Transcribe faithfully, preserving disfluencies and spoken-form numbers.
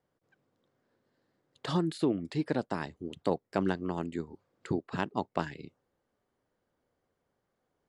ท่อนสุ่งที่กระต่ายหูตกกำลังนอนอยู่ถูกพัดออกไป